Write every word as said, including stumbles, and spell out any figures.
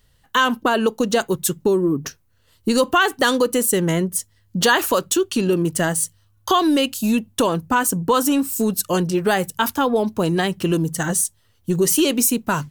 Ampa Lokoja Otukpo Road. You go pass Dangote Cement, drive for two kilometers, come make U-turn pass Buzzing Foods on the right after one point nine kilometers. You go see A B C Park.